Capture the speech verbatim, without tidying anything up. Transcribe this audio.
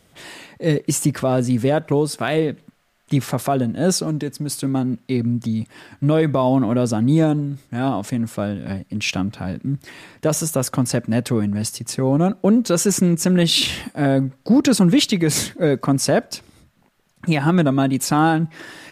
äh, ist die quasi wertlos, weil die verfallen ist und jetzt müsste man eben die neu bauen oder sanieren, ja, auf jeden Fall äh, instand halten. Das ist das Konzept Nettoinvestitionen und das ist ein ziemlich äh, gutes und wichtiges äh, Konzept. Hier haben wir dann mal die Zahlen.